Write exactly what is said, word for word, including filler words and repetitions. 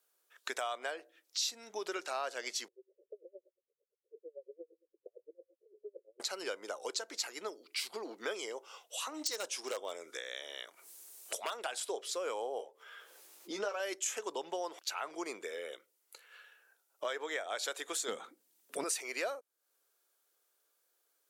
그 다음날 친구들을 다 자기 집 찬을 엽니다. 어차피 자기는 죽을 운명이에요. 황제가 죽으라고 하는데 도망갈 수도 없어요. 이 나라의 최고 넘버원 장군인데. 아, 이보게 아시아티쿠스 오늘 생일이야?